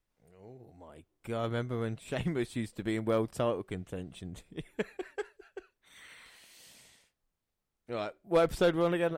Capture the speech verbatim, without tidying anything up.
Oh my god! I remember when Sheamus used to be in world title contention. Right, what episode we're on again?